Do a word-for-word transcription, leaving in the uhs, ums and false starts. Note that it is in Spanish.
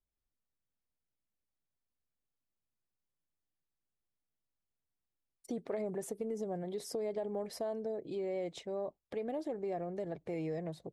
Sí, por ejemplo, este fin de semana yo estoy allá almorzando y de hecho, primero se olvidaron del pedido de nosotros.